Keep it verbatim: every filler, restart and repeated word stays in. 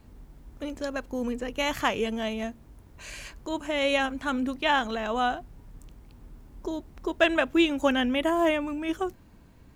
มึงเจอแบบกูมึงจะแก้ไขยังไงอะกูพยายามทำทุกอย่างแล้วอะกูกูเป็นแบบผู้หญิงคนนั้นไม่ได้อะมึงไม่เข้า